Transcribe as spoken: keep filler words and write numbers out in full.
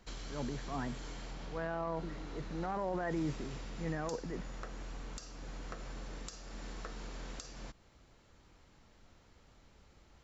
they'll be fine. Well, it's not all that easy, you know. It's,